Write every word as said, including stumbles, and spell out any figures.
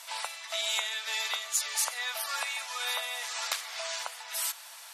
The evidence is everywhere.